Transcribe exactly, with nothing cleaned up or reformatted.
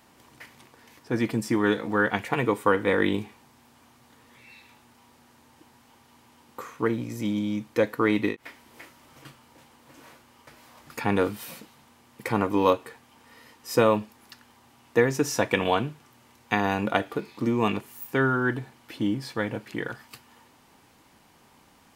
So as you can see, we're, we're I'm trying to go for a very crazy decorated kind of kind of look. So there's a second one, and I put glue on the third piece right up here.